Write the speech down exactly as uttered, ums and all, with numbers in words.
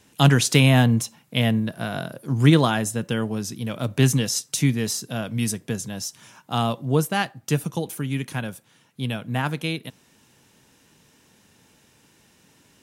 understand and uh, realize that there was, you know, a business to this uh, music business. Uh, was that difficult for you to kind of, you know, navigate?